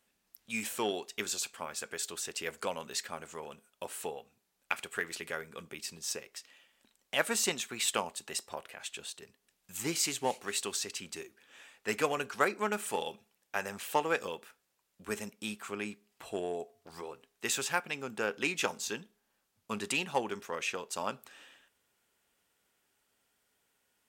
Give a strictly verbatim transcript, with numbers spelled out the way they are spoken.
you thought it was a surprise that Bristol City have gone on this kind of run of form after previously going unbeaten in six. Ever since we started this podcast, Justin, this is what Bristol City do. They go on a great run of form and then follow it up with an equally poor run. This was happening under Lee Johnson, under Dean Holden for a short time.